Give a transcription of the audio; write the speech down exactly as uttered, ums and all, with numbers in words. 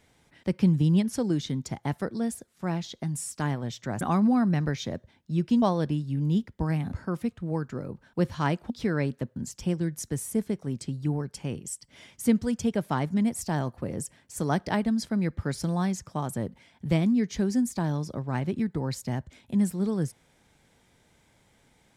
the convenient solution to effortless, fresh, and stylish dress. In Armoire membership, you can quality, unique brand, perfect wardrobe with high curate the tailored specifically to your taste. Simply take a five-minute style quiz, select items from your personalized closet, then your chosen styles arrive at your doorstep in as little as